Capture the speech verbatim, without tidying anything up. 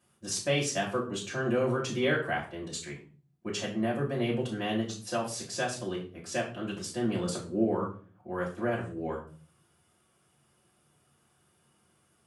The space effort was turned over to the aircraft industry, which had never been able to manage itself successfully except under the stimulus of war or a threat of war.